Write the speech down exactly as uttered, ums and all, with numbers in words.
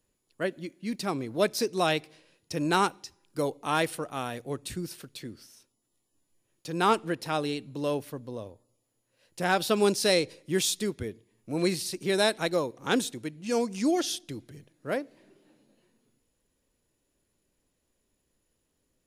Right? You, you tell me, what's it like to not go eye for eye or tooth for tooth? To not retaliate blow for blow? To have someone say, you're stupid. When we hear that, I go, I'm stupid. You know, you're stupid, right?